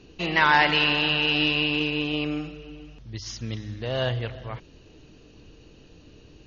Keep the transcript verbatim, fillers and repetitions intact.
عليم. بسم الله الرحمن